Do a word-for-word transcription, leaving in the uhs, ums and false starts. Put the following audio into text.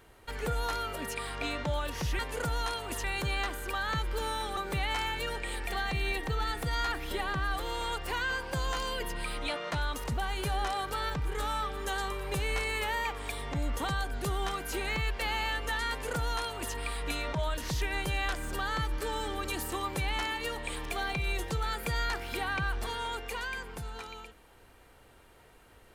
Грудь и больше грудь не смогу, умею в твоих глазах я утонуть. Я там в твоем огромном мире упаду тебе на грудь и больше не смогу, не сумею в твоих глазах я утонуть.